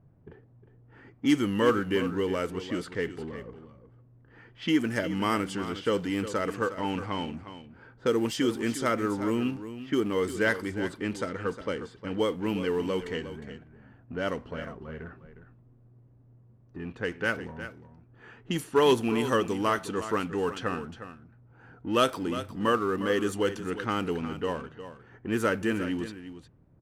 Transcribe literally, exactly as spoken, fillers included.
Even Murder didn't realize what she was capable of. She even had monitors that showed the inside of her own home, so that when she was inside of the room, she would know exactly who was inside of her place and what room they were located in. That'll play out later. Didn't take that long. He froze when he heard the lock to the front door turn. Luckily, Murderer made his way through the condo in the dark, and his identity was